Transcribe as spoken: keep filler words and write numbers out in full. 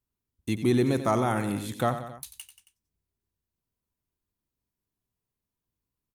Ìpele mẹ́ta láàrin èjìká.